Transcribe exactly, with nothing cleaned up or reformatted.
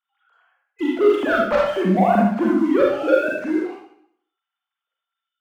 Il contient un patrimoine que l'ignorent la nature.